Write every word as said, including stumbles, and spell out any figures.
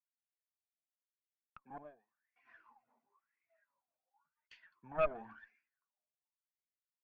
nueve, nueve,